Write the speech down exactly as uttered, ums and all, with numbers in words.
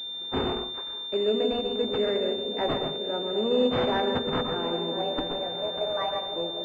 Illuminate the journey as the moon shines behind.